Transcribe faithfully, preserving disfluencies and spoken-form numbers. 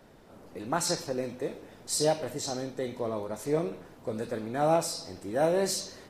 el más excelente sea precisamente en colaboración con determinadas entidades